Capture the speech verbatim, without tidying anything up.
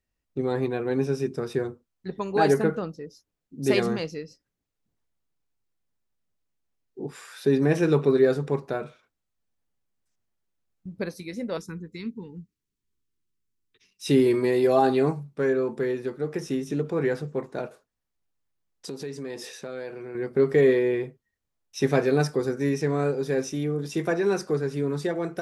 imaginarme en esa situación. Le pongo No, yo esta creo, entonces. Seis dígame, meses. uf, seis meses lo podría soportar. Pero sigue siendo bastante tiempo. Sí, medio año, pero pues yo creo que sí, sí lo podría soportar. Son seis meses, a ver, yo creo que si fallan las cosas, dice más, o sea, si, si fallan las cosas y uno sí aguanta